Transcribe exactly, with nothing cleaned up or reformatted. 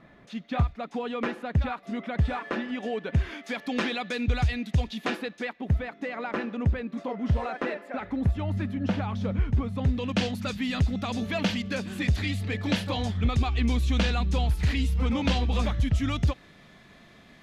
Qui capte l'aquarium et sa carte, mieux que la carte qui érode. Faire tomber la benne de la haine tout en kiffant cette paire pour faire taire la reine de nos peines tout en bougeant la tête. La conscience est une charge pesante dans nos bonces, la vie un compte à rebours vers le vide. C'est triste mais constant, le magma émotionnel intense crispe nos membres. Pas que tu tues le temps.